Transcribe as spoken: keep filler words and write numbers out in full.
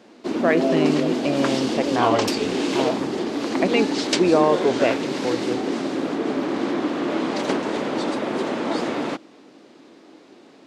Pricing and technology. Um, I think we all go back and forth with it.